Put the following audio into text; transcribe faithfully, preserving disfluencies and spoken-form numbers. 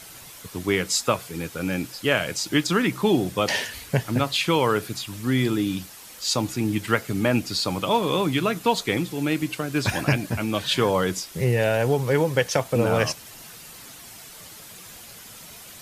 with the weird stuff in it. And then, yeah, it's it's really cool, but I'm not sure if it's really something you'd recommend to someone. Oh, oh, you like DOS games? Well, maybe try this one. I'm, I'm not sure. It's yeah, it won't, it won't be top of the no. list.